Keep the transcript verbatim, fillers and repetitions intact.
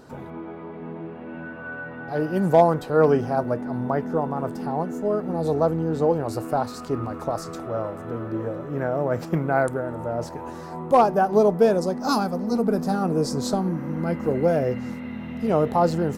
I involuntarily had like a micro amount of talent for it when I was eleven years old. You know, I was the fastest kid in my class of twelve, big deal, you know, like in Niobrara, Nebraska. But that little bit, I was like, oh, I have a little bit of talent in this in some micro way. You know, positive